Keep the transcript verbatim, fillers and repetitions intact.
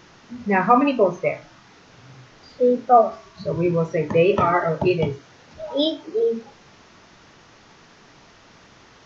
Now, how many balls there? Three balls. So we will say they are or it is. It is.